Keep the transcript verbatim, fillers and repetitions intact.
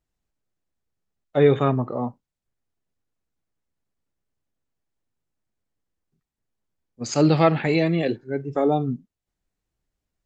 ايوه فاهمك اه. بس هل ده فعلا حقيقي؟ يعني الحاجات دي فعلا